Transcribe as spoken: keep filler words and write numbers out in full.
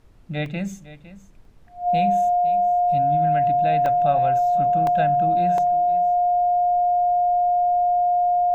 that is x, and we will multiply the powers. So two times two is